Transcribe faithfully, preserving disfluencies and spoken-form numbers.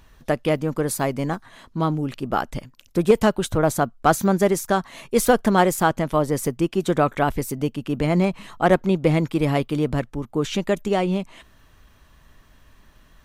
तक कैदियों को रसाई देना मामूल की बात है। तो ये था कुछ थोड़ा सा पस मंजर इसका। इस वक्त हमारे साथ हैं फौजिया सिद्दीकी, जो डॉक्टर आफिया सिद्दीकी की बहन है और अपनी बहन की रिहाई के लिए भरपूर कोशिशें करती आई हैं।